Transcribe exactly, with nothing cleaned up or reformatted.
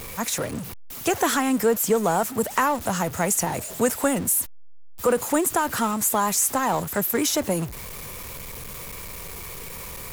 manufacturing. Get the high-end goods you'll love without the high price tag with Quince. Go to quince dot com slash style for free shipping